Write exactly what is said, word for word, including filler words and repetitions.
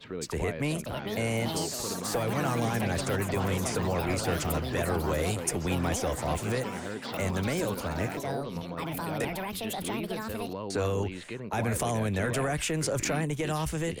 really to hit me. And so I went online and I started doing some more research on a better way to wean myself off of it. And the Mayo Clinic, so I've been following their directions of trying to get off of it. So I've been following their directions of trying to get off of it.